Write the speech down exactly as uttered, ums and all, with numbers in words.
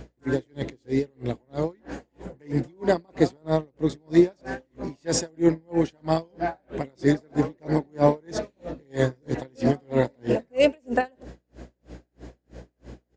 explicaciones que se dieron en la jornada de hoy, veintiuna más que se van a dar en los próximos días y ya se abrió un nuevo llamado para seguir certificando cuidadores en establecimientos de larga estadía.